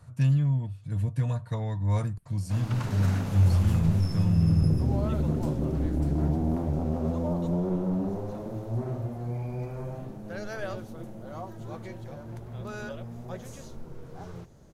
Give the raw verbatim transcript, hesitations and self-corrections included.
Tenho, eu vou ter uma call agora, inclusive, daqui uns dias, então.